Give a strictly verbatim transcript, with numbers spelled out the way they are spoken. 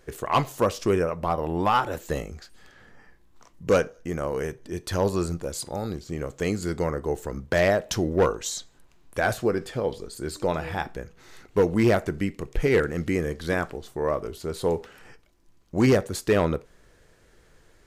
I'm frustrated about a lot of things. But, you know, it, it tells us in Thessalonians, you know, things are going to go from bad to worse. That's what it tells us. It's going to happen. But we have to be prepared and be an example for others. So, so we have to stay on the